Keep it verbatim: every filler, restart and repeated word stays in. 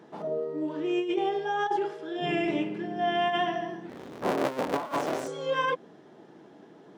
où riait l'azur frais et clair.